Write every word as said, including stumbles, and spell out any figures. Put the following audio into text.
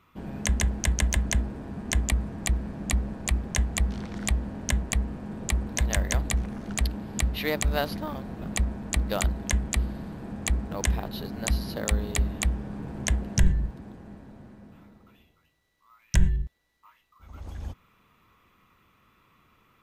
There we go. Should we have a vest on? No. Gun. No patches necessary.